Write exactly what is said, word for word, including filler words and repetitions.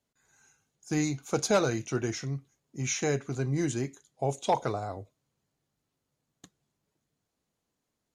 The Fetele tradition is shared with the music of Tokelau.